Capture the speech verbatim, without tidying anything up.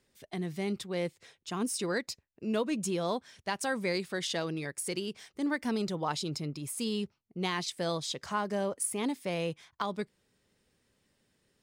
an event with Jon Stewart. No big deal. That's our very first show in New York City. Then we're coming to Washington, D C, Nashville, Chicago, Santa Fe, Albuquerque.